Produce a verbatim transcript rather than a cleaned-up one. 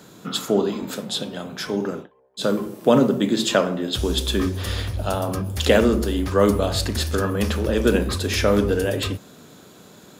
for the infants and young children. So one of the biggest challenges was to um, gather the robust experimental evidence to show that it actually